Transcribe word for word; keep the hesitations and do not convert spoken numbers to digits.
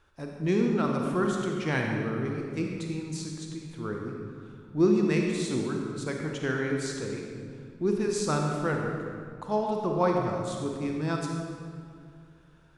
At noon on the first of January, eighteen sixty-three, William H. Seward, Secretary of State, with his son Frederick, called at the White House with the announcement